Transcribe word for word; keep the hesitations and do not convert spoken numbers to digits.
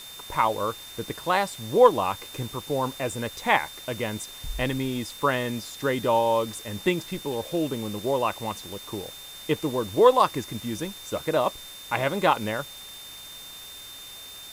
power that the class Warlock can perform as an attack against enemies, friends, stray dogs, and things people are holding when the Warlock wants to look cool. If the word Warlock is confusing, suck it up. I haven't gotten there.